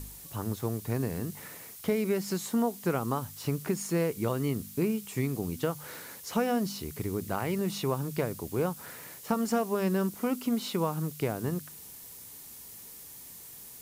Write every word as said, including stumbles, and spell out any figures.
방송되는 케이비에스 수목 드라마 징크스의 연인의 주인공이죠. 서연 씨 그리고 나인우 씨와 함께 할 거고요. 삼, 사 부에는 폴킴 씨와 함께하는